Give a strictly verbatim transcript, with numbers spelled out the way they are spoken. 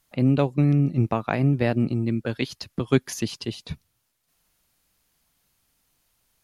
Änderungen in Bahrain werden in dem Bericht berücksichtigt.